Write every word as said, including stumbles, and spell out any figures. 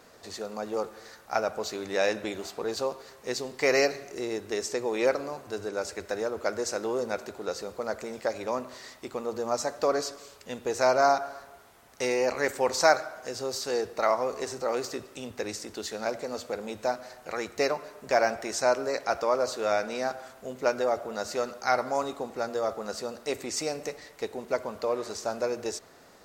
exposición mayor a la posibilidad del virus. Por eso es un querer eh, de este gobierno, desde la Secretaría Local de Salud, en articulación con la Clínica Girón y con los demás actores, empezar a eh, reforzar esos, eh, trabajo, ese trabajo interinstitucional que nos permita, reitero, garantizarle a toda la ciudadanía un plan de vacunación armónico, un plan de vacunación eficiente que cumpla con todos los estándares de